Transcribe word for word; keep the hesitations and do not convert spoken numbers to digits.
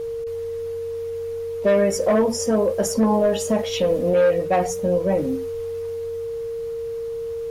There is also a smaller section near the western rim.